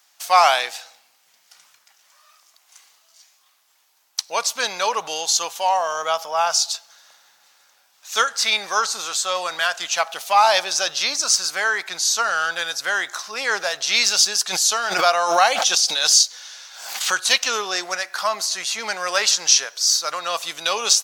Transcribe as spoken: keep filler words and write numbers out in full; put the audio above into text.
five. What's been notable so far about the last thirteen verses or so in Matthew chapter five is that Jesus is very concerned, and it's very clear that Jesus is concerned about our righteousness, particularly when it comes to human relationships. I don't know if you've noticed